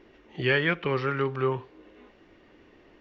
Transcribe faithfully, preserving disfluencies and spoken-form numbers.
я ее тоже люблю